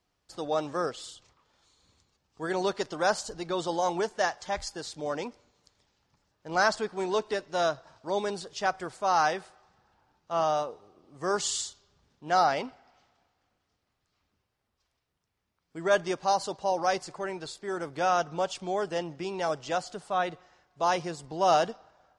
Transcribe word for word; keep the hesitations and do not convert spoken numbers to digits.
It's the one verse. We're going to look at the rest that goes along with that text this morning. And last week when we looked at the Romans chapter five, uh, verse nine, we read the Apostle Paul writes, according to the Spirit of God, much more than being now justified by His blood,